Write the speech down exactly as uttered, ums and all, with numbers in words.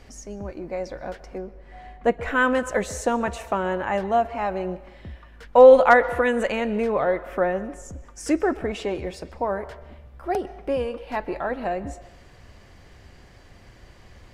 seeing what you guys are up to. The comments are so much fun. I love having old art friends and new art friends. Super appreciate your support. Great big happy art hugs.